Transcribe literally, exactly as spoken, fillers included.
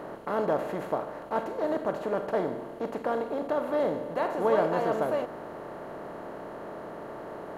under FIFA at any particular time. It can intervene. That is where necessary.